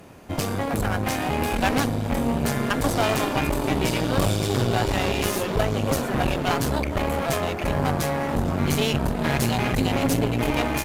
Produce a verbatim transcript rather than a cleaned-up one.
Aku sangat karena aku selalu memposisikan diriku sebagai dua-duanya gitu, sebagai pelaku dan sebagai penikmat. Jadi dengan dengan itu jadi mungkin